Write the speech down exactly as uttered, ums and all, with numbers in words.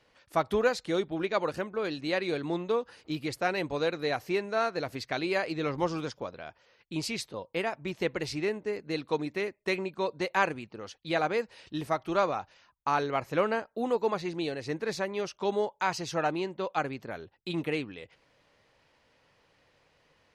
Facturas que hoy publica, por ejemplo, el diario El Mundo y que están en poder de Hacienda, de la Fiscalía y de los Mossos d'Esquadra. Insisto, era vicepresidente del Comité Técnico de Árbitros y a la vez le facturaba al Barcelona uno coma seis millones en tres años como asesoramiento arbitral. Increíble.